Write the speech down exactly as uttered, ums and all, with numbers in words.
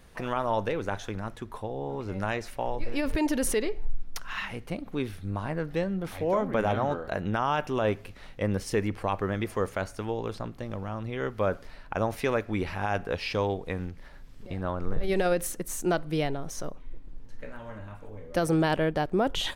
Walking around all day was actually not too cold. It was a nice fall. You, you've been to the city? I think we've might have been before, I but remember. I don't, uh, not like in the city proper, maybe for a festival or something around here, but I don't feel like we had a show in, yeah. you know, in Linz. You know, it's it's not Vienna, so. It's like an hour and a half away, right? Doesn't matter that much.